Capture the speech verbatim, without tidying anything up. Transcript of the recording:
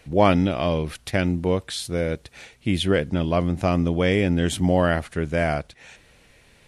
one of ten books that he's written, eleventh on the way, and there's more after that.